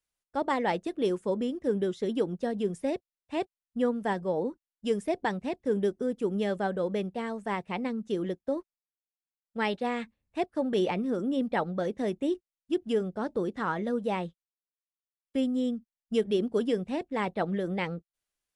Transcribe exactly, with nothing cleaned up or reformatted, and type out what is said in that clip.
Có ba loại chất liệu phổ biến thường được sử dụng cho giường xếp: thép, nhôm và gỗ. Giường xếp bằng thép thường được ưa chuộng nhờ vào độ bền cao và khả năng chịu lực tốt. Ngoài ra, thép không bị ảnh hưởng nghiêm trọng bởi thời tiết, giúp giường có tuổi thọ lâu dài. Tuy nhiên, nhược điểm của giường thép là trọng lượng nặng.